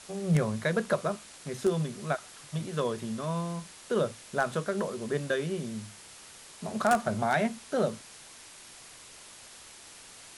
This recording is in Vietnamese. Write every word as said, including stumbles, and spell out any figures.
cũng nhiều cái bất cập lắm. Ngày xưa mình cũng làm Mỹ rồi thì nó tức là làm cho các đội của bên đấy thì nó cũng khá là thoải mái ấy. Tức là